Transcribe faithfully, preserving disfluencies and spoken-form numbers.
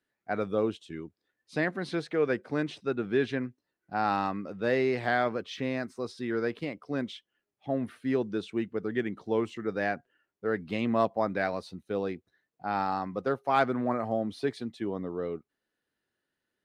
out of those two. San Francisco, they clinched the division. Um, they have a chance, let's see, or they can't clinch home field this week, but they're getting closer to that. They're a game up on Dallas and Philly. Um, but they're five and one at home, six and two on the road.